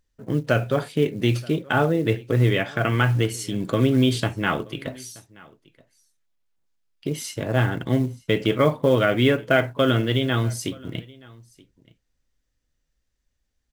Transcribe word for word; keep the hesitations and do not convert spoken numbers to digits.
¿Un tatuaje de qué ave después de viajar más de cinco mil millas náuticas? ¿Qué se harán? ¿Un petirrojo, gaviota, golondrina, un cisne?